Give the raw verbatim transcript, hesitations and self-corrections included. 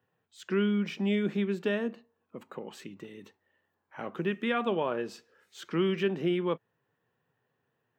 Scrooge knew he was dead? Of course he did. How could it be otherwise? Scrooge and he were